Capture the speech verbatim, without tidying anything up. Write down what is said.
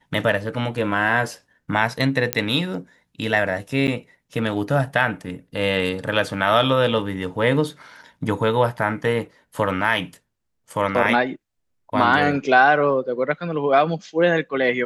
Me parece como que más, más entretenido y la verdad es que, que me gusta bastante. Eh, relacionado a lo de los videojuegos, yo juego bastante Fortnite. Fortnite Fortnite, man, cuando... claro, ¿te acuerdas cuando lo jugábamos fuera del colegio?